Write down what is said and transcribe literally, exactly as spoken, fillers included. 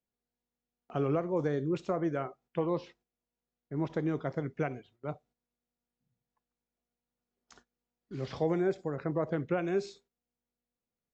a lo largo de nuestra vida todos hemos tenido que hacer planes, ¿verdad? Los jóvenes, por ejemplo, hacen planes